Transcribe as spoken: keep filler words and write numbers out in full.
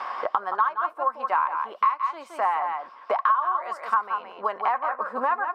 On the night before he died, he actually said, the hour is coming whenever, whomever